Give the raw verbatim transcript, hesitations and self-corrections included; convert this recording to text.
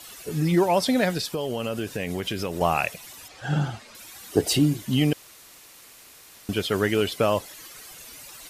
You're also going to have to spell one other thing, which is a lie. The T. You know, just a regular spell.